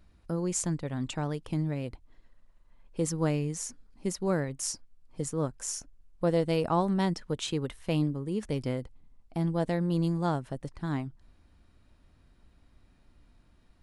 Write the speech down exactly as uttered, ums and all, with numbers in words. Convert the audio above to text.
always centered on Charlie Kinraid. His ways, his words, his looks, whether they all meant what she would fain believe they did, and whether meaning love at the time.